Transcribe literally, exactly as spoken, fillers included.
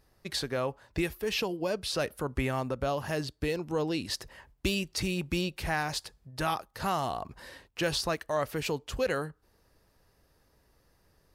Weeks ago, the official website for Beyond the Bell has been released, b t b cast dot com, just like our official Twitter.